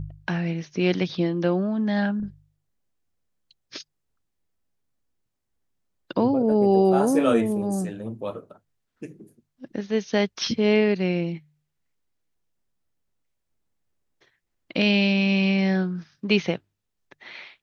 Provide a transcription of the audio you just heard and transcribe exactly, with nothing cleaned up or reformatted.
A ver, estoy eligiendo una. No importa que esté fácil o Oh, difícil, no importa. esta está chévere. Eh, dice,